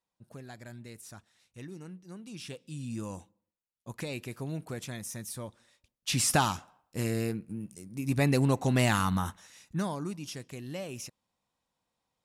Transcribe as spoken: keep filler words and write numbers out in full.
quella grandezza, e lui non, non dice io, ok, che comunque, cioè nel senso, ci sta, eh, dipende uno come ama, no, lui dice che lei si